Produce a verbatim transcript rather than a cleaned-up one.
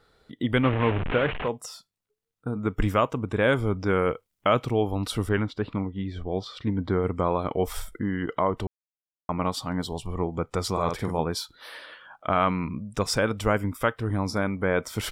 Ik ben ervan overtuigd dat de private bedrijven de uitrol van surveillance technologie, zoals slimme deurbellen of uw autocamera's hangen, zoals bijvoorbeeld bij Tesla het geval is, um, dat zij de driving factor gaan zijn bij het verspreiden